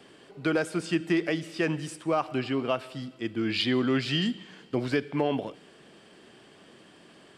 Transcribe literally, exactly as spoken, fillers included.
de la Société haïtienne d'histoire, de géographie et de géologie, dont vous êtes membre